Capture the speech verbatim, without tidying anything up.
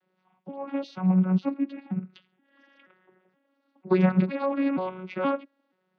Or someone does something to him. We have to go in on shot.